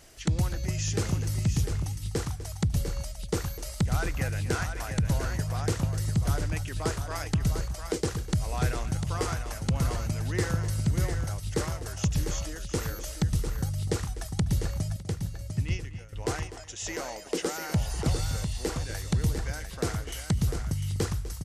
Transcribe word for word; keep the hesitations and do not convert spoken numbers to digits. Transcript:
You wanna be seen? Gotta get a night light for your bike. Gotta make your bike bright. A light on the front and one on the rear. Wheel help drivers to steer clear. You need a good light to see all the trash. Help to avoid a really bad crash.